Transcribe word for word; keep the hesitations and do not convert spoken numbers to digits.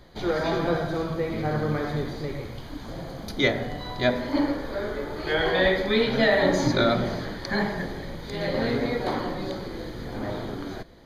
Sure, actually does its own thing, kind of reminds me of snaking. Yeah, yep. Perfect weekend! So.